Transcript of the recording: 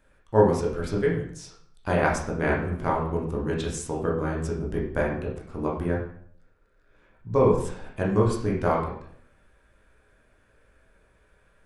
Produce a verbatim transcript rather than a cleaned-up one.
Or was it perseverance? I asked the man who found one of the richest silver mines in the Big Bend at the Columbia. Both, and mostly dogged.